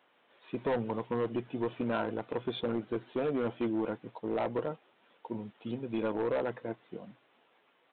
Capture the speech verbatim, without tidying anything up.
Si pongono come obiettivo finale la professionalizzazione di una figura che collabora con un team di lavoro alla creazione.